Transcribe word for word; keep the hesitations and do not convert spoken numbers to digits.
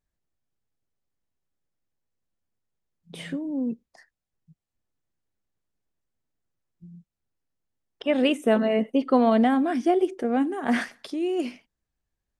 Chu, qué risa, me decís como nada más, ya listo, más nada. ¿Qué?